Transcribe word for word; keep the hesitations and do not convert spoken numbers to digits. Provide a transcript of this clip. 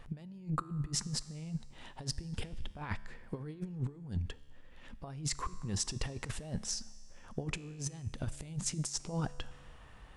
Many a good businessman has been kept back or even ruined by his quickness to take offence or to resent a fancied slight.